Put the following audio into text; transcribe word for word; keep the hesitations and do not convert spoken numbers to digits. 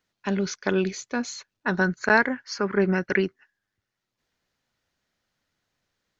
a los carlistas avanzar sobre Madrid.